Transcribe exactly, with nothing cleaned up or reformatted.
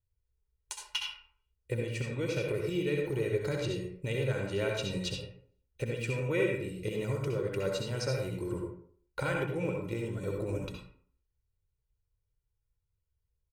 Emicungwa eshatu ehiire erikureebeka gye n'ey'erangi ya kinekye. Emicungwa ebiri eineho otubabi twa kinyaatsi ahaiguru kandi gumwe guri enyima y'ogundi.